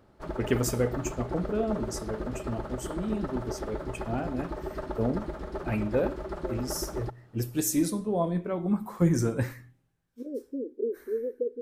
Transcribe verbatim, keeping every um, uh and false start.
Porque você vai continuar comprando, você vai continuar consumindo, você vai continuar, né? Então, ainda eles, eles precisam do homem para alguma coisa, né?